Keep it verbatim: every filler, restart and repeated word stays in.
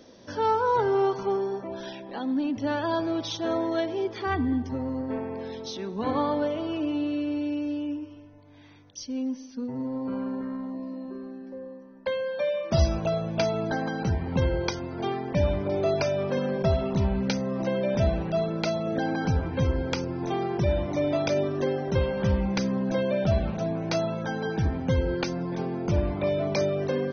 呵护，让你的路成为坦途，是我唯一倾诉。